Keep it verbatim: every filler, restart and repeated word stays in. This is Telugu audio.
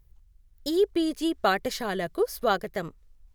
ఇ పి జి పాఠషాలాకు స్వాగతం.